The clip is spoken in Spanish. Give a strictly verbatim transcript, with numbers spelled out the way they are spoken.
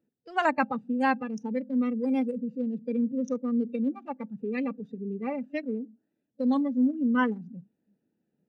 toda la capacidad para saber tomar buenas decisiones, pero incluso cuando tenemos la capacidad y la posibilidad de hacerlo, tomamos muy malas decisiones.